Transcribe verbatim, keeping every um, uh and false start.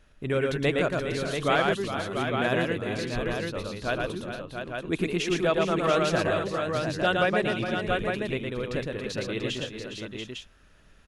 In order to make up to subscribers who matter to we can issue a double number on Saturday. This is done by many, done by many, no attempt to take edition.